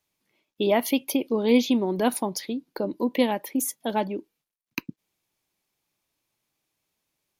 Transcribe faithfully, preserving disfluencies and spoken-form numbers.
Et affectée au régiment d'infanterie comme opératrice radio.